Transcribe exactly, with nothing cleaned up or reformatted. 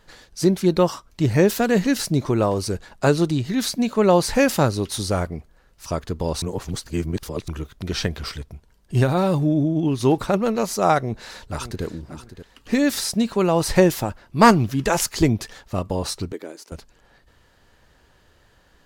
sind wir doch die Helfer der Hilfsnikolause, also die Hilfsnikolaus-Helfer sozusagen, fragte Borstner aufgeben mit verglückten Geschenkeschlitten. Ja, hu, so kann man das sagen, lachte der Uhu. Hilfs-Nikolaus-Helfer, Mann, wie das klingt, war Borstel begeistert.